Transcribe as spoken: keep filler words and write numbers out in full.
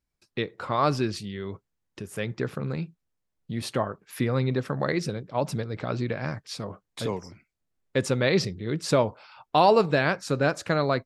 it causes you to think differently. You start feeling in different ways, and it ultimately causes you to act. So totally. it's, it's amazing, dude. So all of that. So that's kind of like